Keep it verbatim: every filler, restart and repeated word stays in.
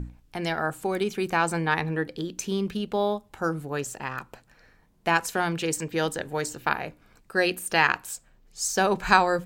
And there are forty-three thousand nine hundred eighteen people per voice app. That's from Jason Fields at Voicify. Great stats. So powerful.